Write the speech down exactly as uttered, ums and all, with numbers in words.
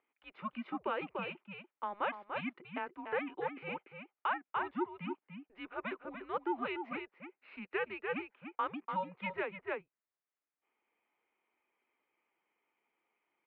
কিছু কিছু বাইকে আমার স্পিড এতটাই ওঠে আর প্রযুক্তি যেভাবে উন্নত হয়েছে সেটা দেখে আমি চমকে যাই যাই